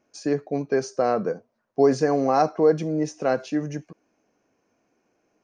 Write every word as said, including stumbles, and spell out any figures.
ser contestada, pois é um ato administrativo de